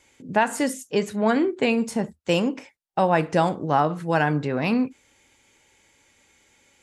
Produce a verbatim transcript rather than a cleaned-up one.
That's just, it's one thing to think, oh, I don't love what I'm doing.